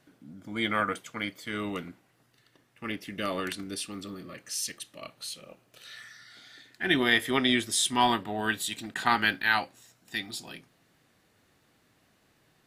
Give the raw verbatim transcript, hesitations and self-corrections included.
Leonardo's twenty-two and twenty-two dollars, and this one's only like six bucks. So anyway, if you want to use the smaller boards, you can comment out things like